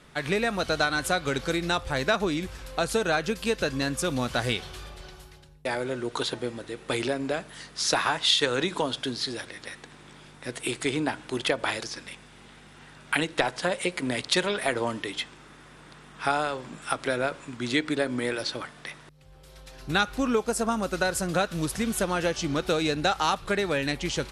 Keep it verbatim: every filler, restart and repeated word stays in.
वाढलेल्या मतदानाचा गडकरींना फायदा होईल असं राजकीय तज्ञांचं मत आहे। यावेळेला लोकसभेमध्ये पहिल्यांदा सहा शहरी कॉन्स्टिट्युन्सी झालेल्या आहेत, त्यात एकही नागपूरच्या बाहेरचं नाही आणि त्याचा एक नॅचरल ॲडव्हान्टेज हा आपल्याला बीजेपीला मिळेल असं वाटतंय। नागपूर लोकसभा मतदारसंघात मुस्लिम समाजाची मतं यंदा आपकडे वळण्याची शक्यता